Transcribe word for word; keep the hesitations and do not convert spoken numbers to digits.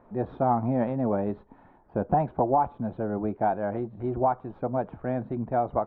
this song here anyways. So thanks for watching us every week out there. He's, he's watching so much, friends, he can tell us what